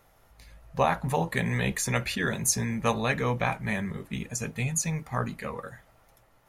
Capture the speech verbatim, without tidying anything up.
Black Vulcan makes an appearance in the "Lego Batman Movie" as a dancing partygoer.